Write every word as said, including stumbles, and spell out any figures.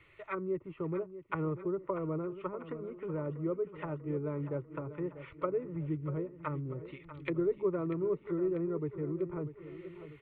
امنیتی شامل عناصر فرآورند و همچنین یک ردیاب تغییر رنگ در صفحه برای ویژگی‌های امنیتی. اداره گذرنامه استرالی در این رابطه روز